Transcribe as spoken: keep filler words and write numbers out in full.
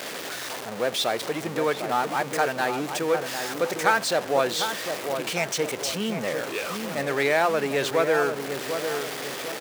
on websites, but you can do it, you know, I'm, I'm kind of naive to it, but the concept was you can't take a team there, and the reality is whether